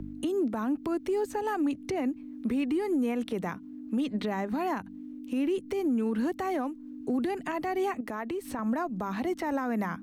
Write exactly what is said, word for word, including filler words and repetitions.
ᱤᱧ ᱵᱟᱝ ᱯᱟᱹᱛᱭᱟᱹᱣ ᱥᱟᱞᱟᱜ ᱢᱤᱫᱴᱟᱝ ᱵᱷᱤᱰᱤᱭᱳᱧ ᱧᱮᱞ ᱠᱮᱫᱟ ᱢᱤᱫ ᱰᱨᱟᱭᱵᱷᱟᱨᱟᱜ ᱦᱤᱲᱤᱡ ᱛᱮ ᱧᱩᱨᱦᱟᱹ ᱛᱟᱭᱚᱢ ᱩᱰᱟᱹᱱ ᱟᱰᱟ ᱨᱮᱭᱟᱜ ᱜᱟᱹᱰᱤ ᱥᱟᱢᱲᱟᱣ ᱵᱟᱦᱨᱮ ᱪᱟᱞᱟᱣ ᱮᱱᱟ ᱾